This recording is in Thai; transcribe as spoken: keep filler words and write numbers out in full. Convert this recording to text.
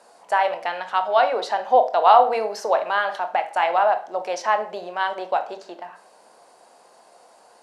ใจเหมือนกันนะคะเพราะว่าอยู่ชั้นหกแต่ว่าวิวสวยมากเลยค่ะแปลกใจว่าแบบโลเคชั่นดีมากดีกว่าที่คิดอะ